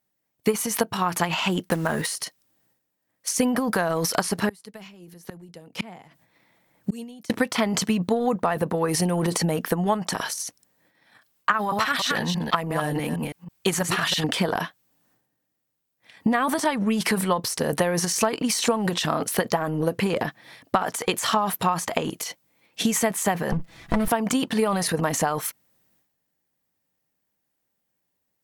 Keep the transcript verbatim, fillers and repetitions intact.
This is the part I hate the most. Single girls are supposed to behave as though we don't care. We need to pretend to be bored by the boys in order to make them want us. Our passion, I'm learning, is a passion killer. Now that I reek of lobster, there is a slightly stronger chance that Dan will appear, but it's half past eight. He said seven, and if I'm deeply honest with myself,